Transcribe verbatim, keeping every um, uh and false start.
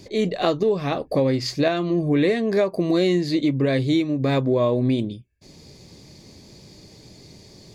Eid Adhuha kwa Waislamu hulenga kumwenzi Ibrahimu, babu wa waumini.